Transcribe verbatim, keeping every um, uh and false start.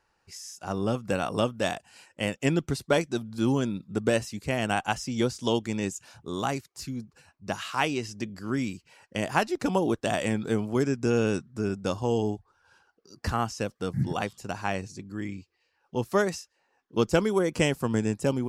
I love that. I love that. And in the perspective, doing the best you can, I, I see your slogan is life to the highest degree. And how'd you come up with that? And, and where did the, the, the whole concept of life to the highest degree? Well, first, well, tell me where it came from and then tell me